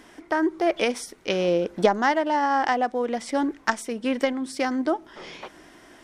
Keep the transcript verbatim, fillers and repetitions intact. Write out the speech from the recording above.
Lo importante es eh, llamar a la, a la población a seguir denunciando.